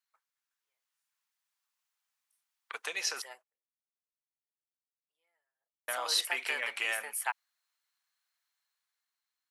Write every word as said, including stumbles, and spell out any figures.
But then he says, exactly. yeah. now so speaking like the, the again.